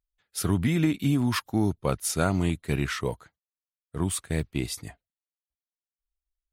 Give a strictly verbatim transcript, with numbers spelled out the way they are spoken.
Срубили ивушку под самый корешок. Русская песня.